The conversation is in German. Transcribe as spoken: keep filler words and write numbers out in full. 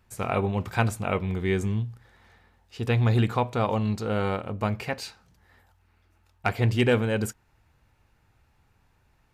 Album und bekanntesten Alben gewesen. Ich denke mal Helikopter und äh, Bankett erkennt jeder, wenn er das